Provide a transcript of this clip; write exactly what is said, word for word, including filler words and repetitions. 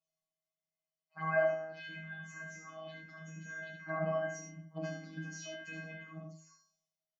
However, humans have slowly come to turn paralyzing, ultimately destructive influence.